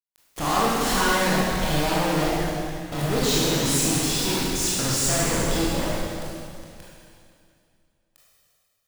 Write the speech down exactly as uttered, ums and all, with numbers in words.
Thought of fire of pale red, of which you have received hues from several people.